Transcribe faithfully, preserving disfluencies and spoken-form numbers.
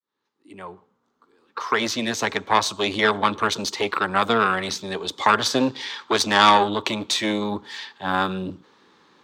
you know, craziness I could possibly hear, one person's take or another, or anything that was partisan, was now looking to um,